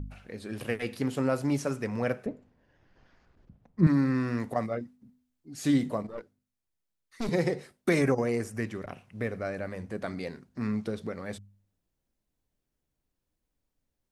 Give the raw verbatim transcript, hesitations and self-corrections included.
Es, el requiem son las misas de muerte. Mm, cuando hay- sí, cuando pero es de llorar, verdaderamente también. Mm, Entonces, bueno, eso.